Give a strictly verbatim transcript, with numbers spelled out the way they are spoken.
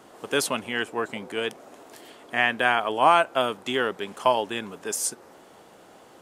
but this one here is working good. And uh, a lot of deer have been called in with this